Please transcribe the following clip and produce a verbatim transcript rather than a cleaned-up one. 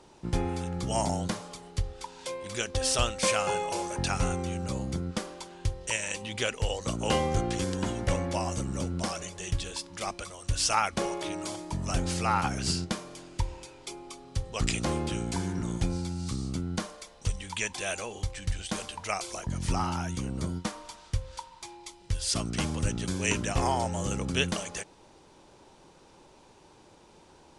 warm. You got the sunshine all the time, you know. And you got all the older people who don't bother nobody. They just dropping on the sidewalk, you know, like flies. What can you do, you know? When you get that old, you just got to drop like a fly, you know. There's some people that just wave their arm a little bit like that.